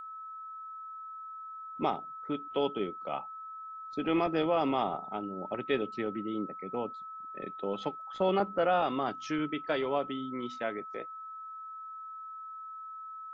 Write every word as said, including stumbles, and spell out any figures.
まあ、沸騰というか、するまでは、まあ、あの、ある程度強火でいいんだけど、えっと、そ、そうなったら、まあ、中火か弱火にしてあげて、